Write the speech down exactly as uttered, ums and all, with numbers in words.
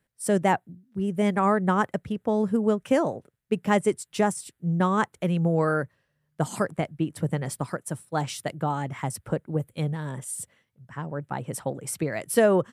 so that we then are not a people who will kill, because it's just not anymore the heart that beats within us, the hearts of flesh that God has put within us, empowered by his Holy Spirit. So